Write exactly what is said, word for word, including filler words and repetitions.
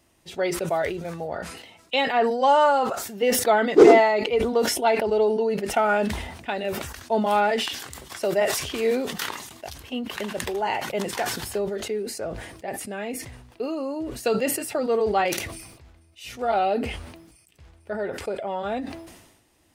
Just raise the bar even more. And I love this garment bag. It looks like a little Louis Vuitton kind of homage. So that's cute. The pink and the black. And it's got some silver too. So that's nice. Ooh. So this is her little like shrug for her to put on.